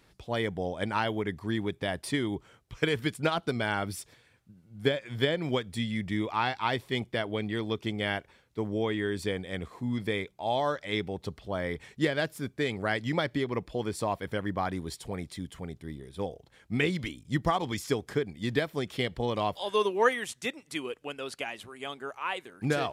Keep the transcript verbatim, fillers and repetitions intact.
playable, and I would agree with that too. But if it's not the Mavs, th- then what do you do? I, I think that when you're looking at the Warriors and, and who they are able to play, yeah, that's the thing, right? You might be able to pull this off if everybody was twenty-two, twenty-three years old. Maybe. You probably still couldn't. You definitely can't pull it off. Although the Warriors didn't do it when those guys were younger either. No.